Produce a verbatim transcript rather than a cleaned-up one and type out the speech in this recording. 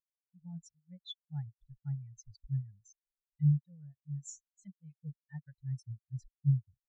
He wants a rich wife to finance his plans, and Eudora is simply a good advertisement as a queen.